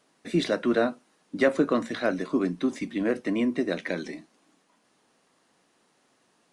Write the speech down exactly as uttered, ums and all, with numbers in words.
legislatura ya fue concejal de Juventud y primer teniente de alcalde.